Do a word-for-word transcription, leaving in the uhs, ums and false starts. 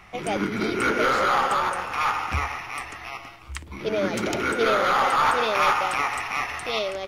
That guy's deep patient. He didn't like that. He didn't like that. He didn't like that. He didn't like